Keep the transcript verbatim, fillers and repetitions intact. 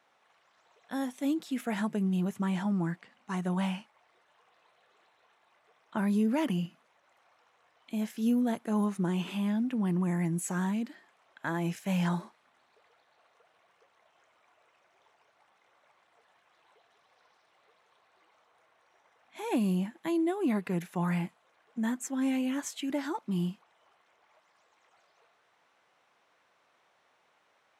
Uh, thank you for helping me with my homework, by the way. Are you ready? If you let go of my hand when we're inside, I fail. Hey, I know you're good for it. That's why I asked you to help me.